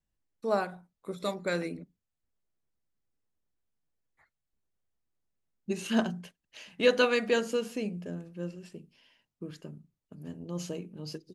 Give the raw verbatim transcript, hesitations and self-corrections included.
Claro, custou um bocadinho. Exato. Eu também penso assim, também penso assim. Custa-me. Também não sei, não sei.